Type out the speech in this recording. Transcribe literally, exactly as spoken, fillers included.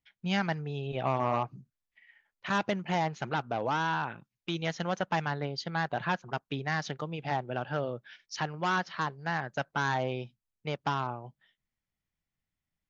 เนี่ยมันมีเอ่อถ้าเป็นแพลนสำหรับแบบว่าปีเนี้ยฉันว่าจะไปมาเลใช่ไหมแต่ถ้าสำหรับปีหน้าฉันก็มีแพลนไว้แล้วเธอฉันว่าฉันน่ะจะไปเนปาล